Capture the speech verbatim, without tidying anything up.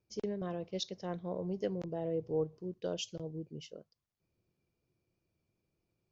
تیم مراکش که تنها امیدمون برای برد بود داشت نابود میشد.